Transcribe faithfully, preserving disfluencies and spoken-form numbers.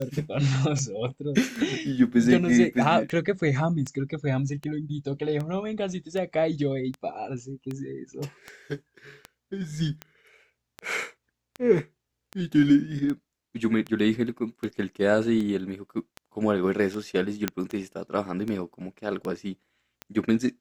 suerte con nosotros. Y yo pensé Yo no que, sé, pues, ah, que- creo que fue James, creo que fue James el que lo invitó, que le dijo, no, venga, siéntese acá, y yo, ey, parce, ¿qué es eso? sí. Y yo le dije, yo, me, yo le dije lo que- pues, que él qué hace y él me dijo que, como algo de redes sociales y yo le pregunté si estaba trabajando y me dijo como que algo así. Yo pensé,